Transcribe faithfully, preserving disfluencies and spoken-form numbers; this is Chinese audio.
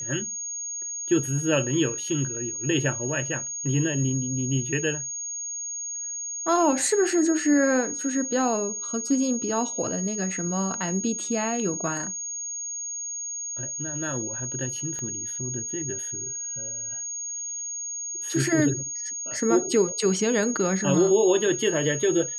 人，就只知道人有性格，有内向和外向。你呢？你你你你觉得呢？哦，是不是就是就是比较和最近比较火的那个什么 M B T I 有关啊？哎，那那我还不太清楚你说的这个是呃就是是是是呃什么我九九型人格是啊我吗？我我就介绍一下，就是